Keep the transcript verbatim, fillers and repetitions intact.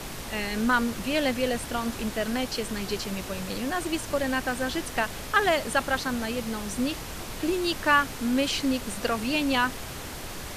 Mam wiele, wiele stron w internecie, znajdziecie mnie po imieniu, nazwisku Renata Zarzycka, ale zapraszam na jedną z nich, klinika myślnik zdrowienia